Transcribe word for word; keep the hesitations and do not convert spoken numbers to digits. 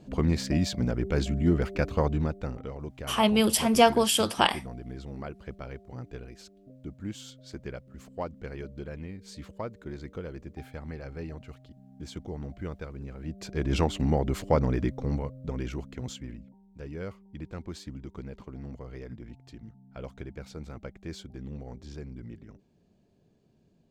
还没有参加过社团。De plus, c'était la plus froide période de l'année, si froide que les écoles avaient été fermées la veille en Turquie. Les secours n'ont pu intervenir vite et les gens sont morts de froid dans les décombres dans les jours qui ont suivi. D'ailleurs, il est impossible de connaître le nombre réel de victimes, alors que les personnes impactées se dénombrent en dizaines de millions.